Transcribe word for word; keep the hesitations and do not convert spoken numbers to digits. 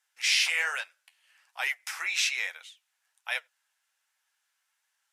sharing. I appreciate it. I